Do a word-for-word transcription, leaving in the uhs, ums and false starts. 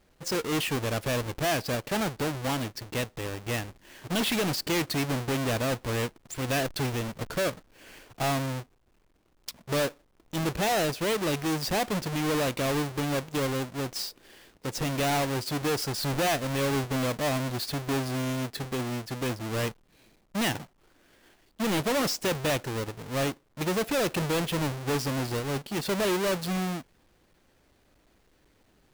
It's an issue that I've had in the past. I kind of don't want it to get there again. I'm actually kind of scared to even bring that up or for that to even occur. Um, but in the past, right, like this happened to me where like I always bring up, yo, let, let's let's hang out, let's do this, let's do that, and they always bring up, oh, I'm just too busy, too busy, too busy, right? Now, you know, if I want to step back a little bit, right, because I feel like conventional wisdom is that, like, if somebody loves you,